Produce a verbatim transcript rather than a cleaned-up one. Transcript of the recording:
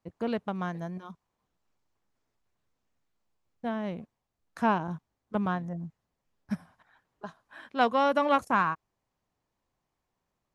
ก็เลยประมาณนั้นเนาะใช่ค่ะประมาณนึงเราเราก็ต้องรักษา